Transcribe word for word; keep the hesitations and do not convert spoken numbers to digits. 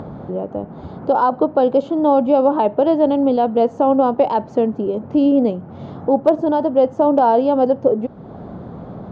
जाता है। तो आपको परकशन नोट जो है वो हाइपर रेजोनेंट मिला, ब्रेथ साउंड वहाँ पे एब्सेंट थी थी ही नहीं। ऊपर सुना तो ब्रेथ साउंड आ रही है, मतलब